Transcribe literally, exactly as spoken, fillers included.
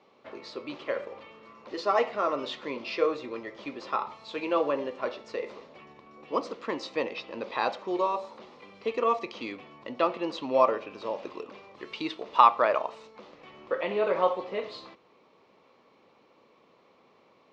So be careful. This icon on the screen shows you when your cube is hot, so you know when to touch it safely. Once the print's finished and the pad's cooled off, take it off the cube and dunk it in some water to dissolve the glue. Your piece will pop right off. For any other helpful tips,